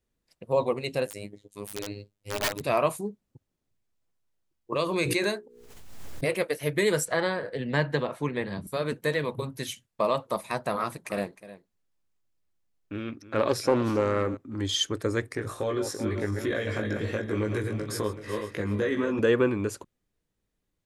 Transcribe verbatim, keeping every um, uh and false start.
هو اكبر مني ثلاث سنين. المفروض هي المفروض تعرفه. ورغم كده هي كانت بتحبني، بس انا الماده مقفول منها، فبالتالي ما كنتش بلطف حتى معاها في الكلام. مم. انا اصلا آه، مش متذكر خالص ان كان في اي حد بيحب مادة الدراسات. كان دايما دايما الناس